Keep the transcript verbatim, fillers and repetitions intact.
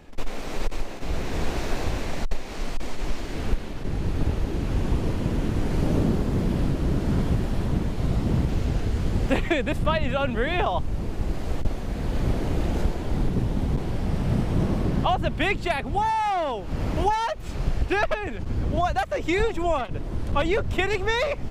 Dude, this fight is unreal. Oh, it's a big jack. Whoa! What? Dude, what? That's a huge one. Are you kidding me?